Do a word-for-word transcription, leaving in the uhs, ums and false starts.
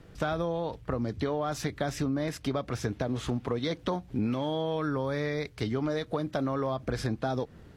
El Estado prometió hace casi un mes que iba a presentarnos un proyecto, no lo he, que yo me dé cuenta, no lo ha presentado.